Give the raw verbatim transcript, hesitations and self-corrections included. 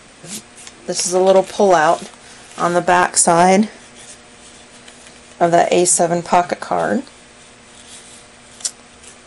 This is a little pull-out on the back side of that A seven pocket card.